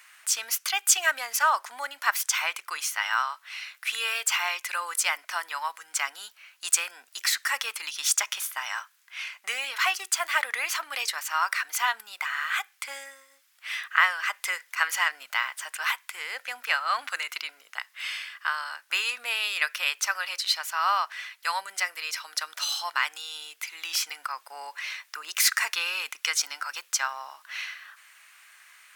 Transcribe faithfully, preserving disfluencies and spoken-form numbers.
짐 스트레칭하면서 굿모닝 팝스 잘 듣고 있어요. 귀에 잘 들어오지 않던 영어 문장이 이젠 익숙하게 들리기 시작했어요. 늘 활기찬 하루를 선물해줘서 감사합니다. 하트. 아유, 하트 감사합니다. 저도 하트 뿅뿅 보내드립니다. 어, 매일매일 이렇게 애청을 해주셔서 영어 문장들이 점점 더 많이 들리시는 거고 또 익숙하게 느껴지는 거겠죠.